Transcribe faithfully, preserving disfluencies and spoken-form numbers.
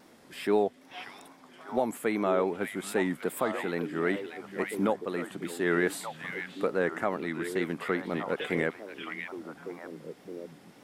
Sure. One female has received a facial injury. It's not believed to be serious, but they're currently receiving treatment at King Ed.